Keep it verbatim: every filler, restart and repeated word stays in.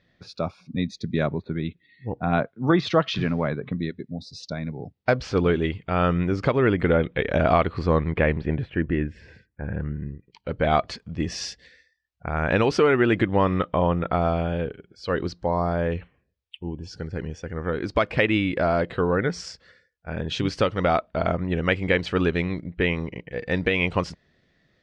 stuff needs to be able to be uh, restructured in a way that can be a bit more sustainable. Absolutely. Um, there's a couple of really good uh, articles on Games Industry Biz um, about this. Uh, and also a really good one on, uh, sorry, it was by, oh, this is going to take me a second. It was by Katie uh, Coronis. And she was talking about, um, you know, making games for a living being and being in constant